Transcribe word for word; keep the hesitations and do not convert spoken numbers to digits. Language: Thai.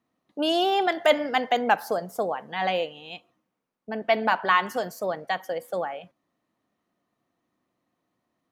มีมันเป็นมันเป็นแบบสวนๆอะไรอย่างงี้มันเป็นแบบร้านสวนๆจัดสวยๆ